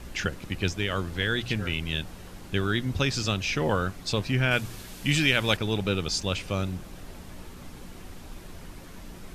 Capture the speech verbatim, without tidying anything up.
trick because they are very convenient. Sure. There were even places on shore, so if you had, usually you have like a little bit of a slush fund